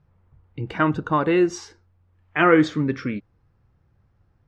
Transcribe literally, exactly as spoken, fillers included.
Encounter card is Arrows from the Tree.